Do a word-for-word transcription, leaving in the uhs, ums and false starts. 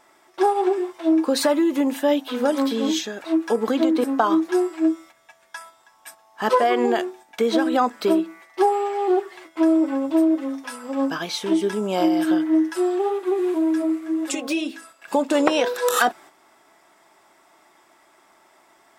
Qu'au salut d'une feuille qui voltige, au bruit de tes pas, à peine désorientée, paresseuse de lumière, tu dis contenir un